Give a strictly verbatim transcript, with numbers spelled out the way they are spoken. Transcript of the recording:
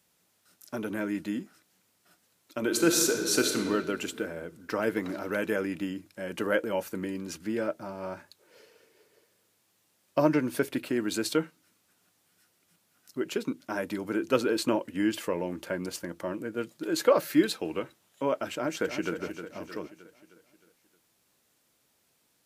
and an L E D. And it's this uh, system where they're just uh, driving a red L E D uh, directly off the mains via a one hundred fifty K resistor, which isn't ideal, but it does, it's not used for a long time, this thing apparently. There, it's got a fuse holder. Oh, actually I should have, I'll draw it.